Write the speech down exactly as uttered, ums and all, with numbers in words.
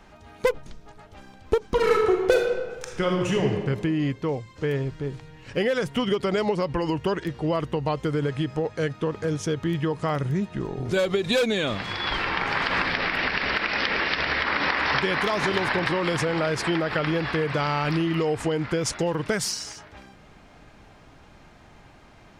Traducción. Pepito, Pepe. En el estudio tenemos al productor y cuarto bate del equipo, Héctor El Cepillo Carrillo. De Virginia. Detrás de los controles en la esquina caliente, Danilo Fuentes Cortés.